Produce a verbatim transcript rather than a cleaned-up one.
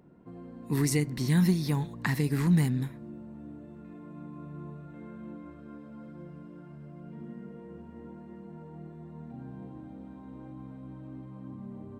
Vous êtes bienveillant avec vous-même.